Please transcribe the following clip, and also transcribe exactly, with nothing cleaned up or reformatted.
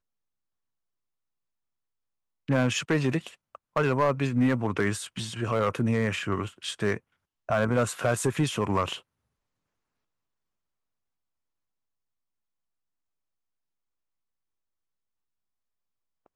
Yani şüphecilik, acaba biz niye buradayız? Biz bir hayatı niye yaşıyoruz? İşte yani biraz felsefi sorular.